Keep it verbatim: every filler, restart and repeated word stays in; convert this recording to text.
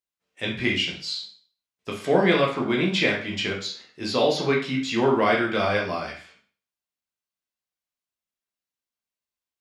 and patience. The formula for winning championships is also what keeps your ride or die alive.